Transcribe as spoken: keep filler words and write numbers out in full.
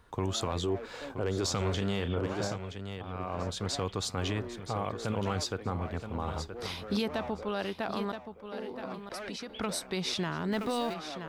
úkolů svazu. Není to samozřejmě jednoduché a musíme se o to snažit a ten online svět nám hodně pomáhá. Je ta popularita online spíše prospěšná nebo